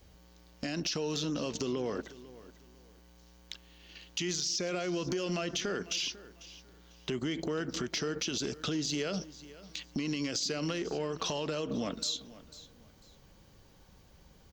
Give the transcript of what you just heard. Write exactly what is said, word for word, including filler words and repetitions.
and chosen of the Lord. Jesus said, I will build my church. The Greek word for church is ecclesia, meaning assembly or called out ones.